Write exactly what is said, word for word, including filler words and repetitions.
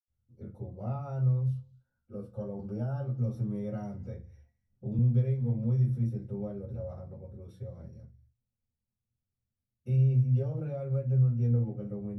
de cubanos, los colombianos, los inmigrantes. Un gringo muy difícil tú verlo trabajando construcción allá. Y yo realmente no entiendo por qué el dominicano